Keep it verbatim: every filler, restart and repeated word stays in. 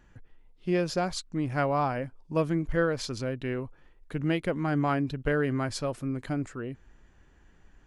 He has asked me how I, loving Paris as I do, could make up my mind to bury myself in the country.